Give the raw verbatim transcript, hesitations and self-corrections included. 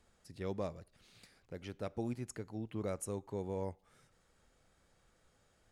musíte obávať. Takže tá politická kultúra celkovo